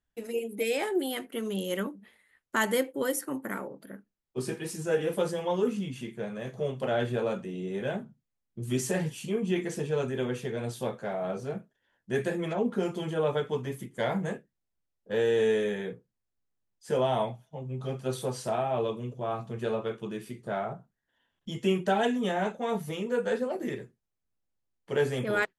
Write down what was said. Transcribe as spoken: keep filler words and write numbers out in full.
Vender a minha primeiro, para depois comprar outra. Você precisaria fazer uma logística, né? Comprar a geladeira, ver certinho o dia que essa geladeira vai chegar na sua casa, determinar um canto onde ela vai poder ficar, né? É, sei lá, algum canto da sua sala, algum quarto onde ela vai poder ficar, e tentar alinhar com a venda da geladeira. Por Eu exemplo, acho